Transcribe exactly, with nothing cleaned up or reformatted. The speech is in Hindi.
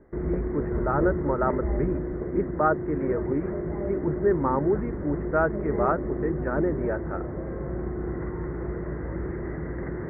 की कुछ लानत मलामत भी इस बात के लिए हुई कि उसने मामूली पूछताछ के बाद उसे जाने दिया था।